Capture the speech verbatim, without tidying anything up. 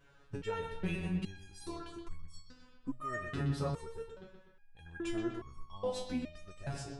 The giant bade him give the sword to the prince, who girded himself with it, and returned with all speed to the castle.